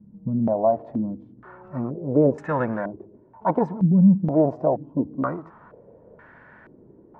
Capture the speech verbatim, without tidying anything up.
running my life too much, and reinstilling that. I guess one has to reinstill hope, right?